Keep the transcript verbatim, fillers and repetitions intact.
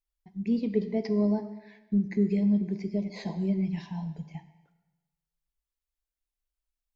биир билбэт уола үҥкүүгэ ыҥырбытыгар соһуйан эрэ хаалбыта